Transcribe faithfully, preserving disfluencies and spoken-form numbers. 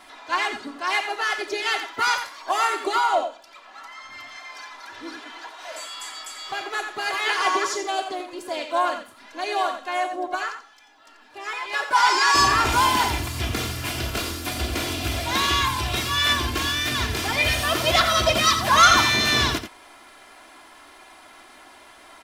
Kaya, kaya pa ba ni Gian? Pass or go? Pag mag-pass na additional thirty seconds. Ngayon, kaya mo ba? Kaya pa! Yan! Tapos! Dali na! Dali na! Pinakamabigat! Oh!